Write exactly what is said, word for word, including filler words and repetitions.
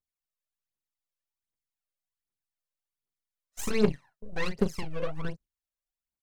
Sí, de hecho sí, pero por